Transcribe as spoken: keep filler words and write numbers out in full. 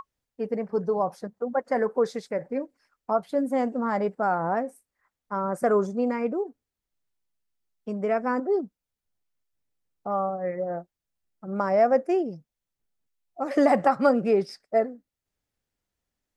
इतने फुद्दू ऑप्शन तो, बट चलो कोशिश करती हूँ। ऑप्शंस हैं तुम्हारे पास आ, सरोजनी नायडू, इंदिरा गांधी और मायावती और लता मंगेशकर।